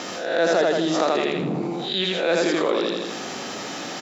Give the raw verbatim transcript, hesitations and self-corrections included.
S I T starting, if S U recording.